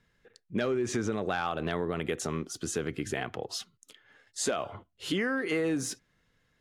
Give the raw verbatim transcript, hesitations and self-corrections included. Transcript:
no, this isn't allowed. And then we're going to get some specific examples. So here is